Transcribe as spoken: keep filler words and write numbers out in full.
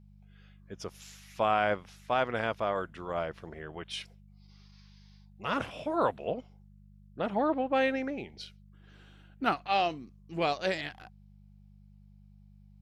It's a five, five and a half hour drive from here, which not horrible. Not horrible by any means. No, um, well,